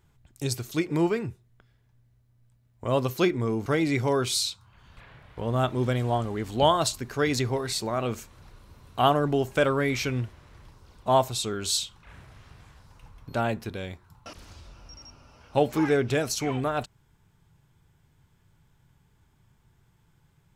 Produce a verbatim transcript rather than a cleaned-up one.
Is the fleet moving? Well, the fleet moved. Crazy Horse will not move any longer. We've lost the Crazy Horse. A lot of honorable Federation officers died today. Hopefully their deaths will not